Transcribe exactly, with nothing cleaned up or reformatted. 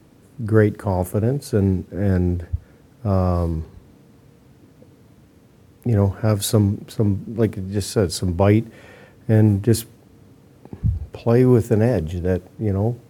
great confidence and and um, you know, have some some like I just said, some bite, and just play with an edge that, you know,